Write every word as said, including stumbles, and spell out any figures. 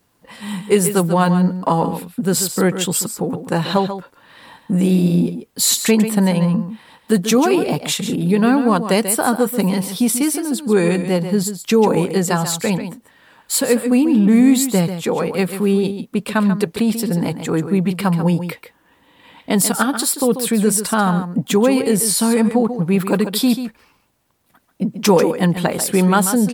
is the one of the spiritual support, the help, the strengthening, the joy, actually. You know what? That's the other thing. Is he says in his word that his joy is our strength. So if we lose that joy, if we become depleted in that joy, we become weak. And so I just thought through this time, joy is so important. We've got to keep joy in place. We mustn't